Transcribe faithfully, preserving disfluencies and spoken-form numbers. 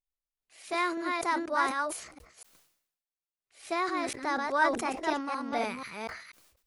Ferme ta boîte. Ferme ta boîte à camembert.